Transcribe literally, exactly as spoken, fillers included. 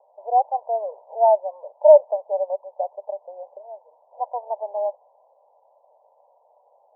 Wracam, to łazem, kręcą się robotnicy, jak się pracuje, jeszcze nie wiem. Na pewno będą jak